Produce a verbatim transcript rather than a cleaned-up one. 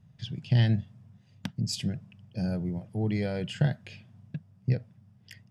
because we can. Instrument, uh, we want audio track. Yep.